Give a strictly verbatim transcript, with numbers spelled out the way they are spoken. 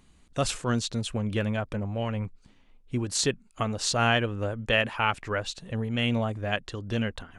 Thus, for instance, when getting up in the morning, he would sit on the side of the bed half-dressed and remain like that till dinner time.